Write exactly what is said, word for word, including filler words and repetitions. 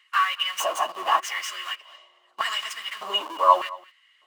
I am so sad to be back, seriously, like, my life has been a complete whirlwind.